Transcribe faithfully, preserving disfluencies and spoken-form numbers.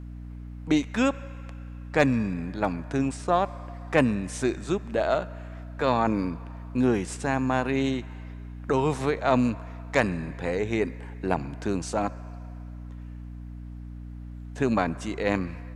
bị cướp, cần lòng thương xót, cần sự giúp đỡ. Còn người Sa-ma-ri đối với ông cần thể hiện lòng thương xót. Thương bạn chị em,